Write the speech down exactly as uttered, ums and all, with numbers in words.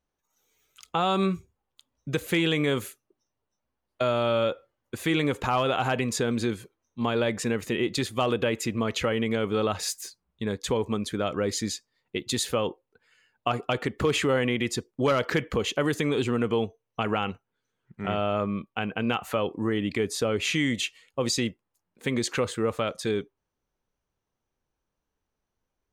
Um, the feeling of, uh, the feeling of power that I had in terms of my legs and everything, it just validated my training over the last, you know, twelve months without races. It just felt I, I could push where I needed to, where I could push. Everything that was runnable, I ran. Mm. Um, and, and that felt really good. So huge, obviously, fingers crossed we're off out to